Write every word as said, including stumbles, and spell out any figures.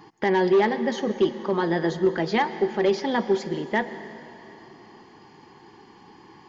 Tant el diàleg de sortir com el de desbloquejar ofereixen la possibilitat